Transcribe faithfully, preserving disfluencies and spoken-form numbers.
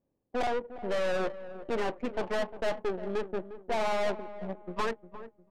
floats where, you know, people dressed up as Missus Claus,